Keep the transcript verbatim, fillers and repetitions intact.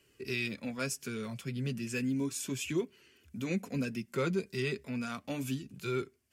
et on reste entre guillemets des animaux sociaux, donc on a des codes et on a envie de